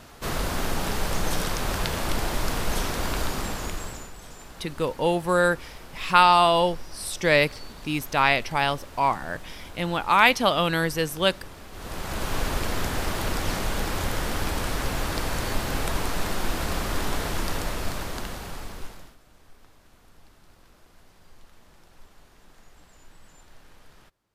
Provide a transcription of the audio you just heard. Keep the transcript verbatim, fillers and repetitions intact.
to go over how strict these diet trials are. And what I tell owners is, look,